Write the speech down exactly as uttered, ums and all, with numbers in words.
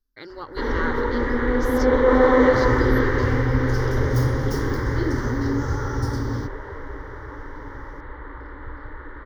and what we have increased.